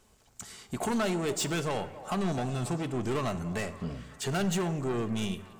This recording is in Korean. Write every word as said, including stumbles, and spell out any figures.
이 코로나 이후에 집에서 한우 먹는 소비도 늘어났는데 음. 재난지원금이